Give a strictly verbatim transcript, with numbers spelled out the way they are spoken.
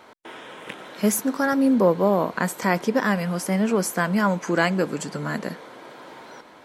حس میکنم این بابا از ترکیب امیرحسین رستمی و عمو پورنگ به وجود اومده.